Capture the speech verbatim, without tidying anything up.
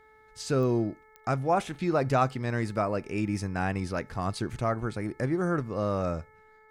So I've watched a few like documentaries about like eighties and nineties like concert photographers. Like, have you ever heard of uh